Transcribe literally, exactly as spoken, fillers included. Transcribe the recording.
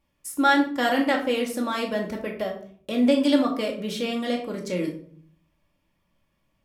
സ്മാൻ current അഫയേഴ്സുമായി ബന്ധപ്പെട്ട് എന്തെങ്കിലുമൊക്കെ വിഷയങ്ങളെക്കുറിച്ചെഴു